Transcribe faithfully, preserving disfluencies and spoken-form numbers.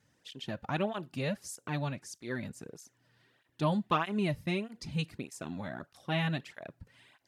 relationship. I don't want gifts. I want experiences. Don't buy me a thing. Take me somewhere. Plan a trip.